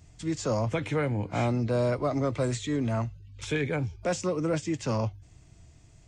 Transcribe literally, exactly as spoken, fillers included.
of your tour. Thank you very much. And, uh, well, I'm going to play this tune now. See you again. Best of luck with the rest of your tour.